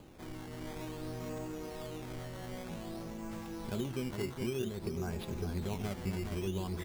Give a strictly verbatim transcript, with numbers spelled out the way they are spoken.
Now these intakes really make it nice because you don't have to use really long